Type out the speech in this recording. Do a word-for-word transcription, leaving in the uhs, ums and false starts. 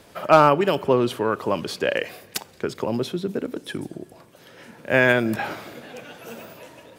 Uh, we don't close for Columbus Day, because Columbus was a bit of a tool. And